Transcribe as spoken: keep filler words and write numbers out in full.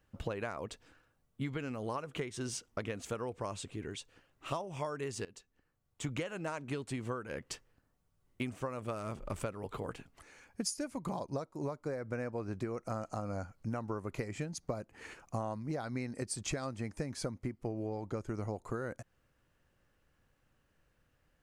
played out. You've been in a lot of cases against federal prosecutors. How hard is it to get a not guilty verdict in front of a, a federal court? It's difficult. Luck, luckily, I've been able to do it on, on a number of occasions. But, um, yeah, I mean, it's a challenging thing. Some people will go through their whole career